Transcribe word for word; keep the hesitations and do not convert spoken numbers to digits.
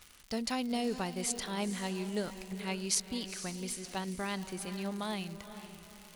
Don't I know by this time how you look and how you speak when Missus Van Brandt is in your mind?